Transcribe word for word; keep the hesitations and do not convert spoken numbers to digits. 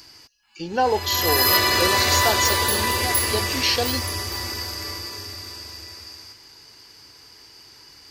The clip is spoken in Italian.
Il naloxone è una sostanza chimica che agisce all'interno